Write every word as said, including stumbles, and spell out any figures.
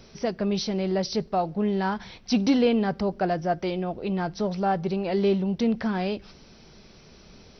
Sa commission e laship pa gulna jigdile na thok kala jate nok ina chosla diring le lungtin khai